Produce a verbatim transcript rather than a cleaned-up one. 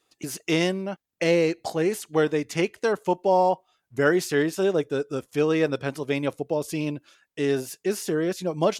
is in a place where they take their football very seriously. Like the, the Philly and the Pennsylvania football scene is, is serious, you know, much